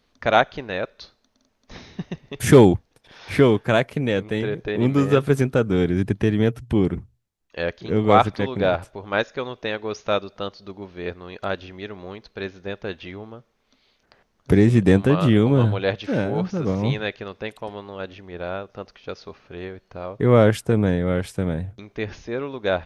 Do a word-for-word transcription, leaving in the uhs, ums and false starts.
Craque Neto. Show. Show, craque Neto, hein? Um dos Entretenimento. apresentadores, entretenimento puro. É aqui em Eu gosto de quarto craque lugar. Neto. Por mais que eu não tenha gostado tanto do governo, admiro muito Presidenta Dilma. Assim, Presidenta uma, uma Dilma. mulher de É, tá força, bom. assim, né? Que não tem como não admirar, o tanto que já sofreu e tal. Eu acho também, eu acho também. Em terceiro lugar,